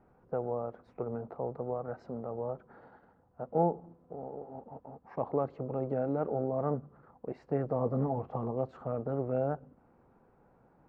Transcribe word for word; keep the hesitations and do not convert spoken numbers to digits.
da var, eksperimental da var, rəsm də var. O, o uşaqlar ki, bura gəlirlər, onların o istedadını ortalığa çıxardır və